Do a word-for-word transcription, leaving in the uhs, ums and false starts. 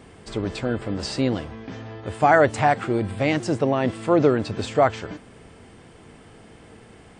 to return from the ceiling. The fire attack crew advances the line further into the structure.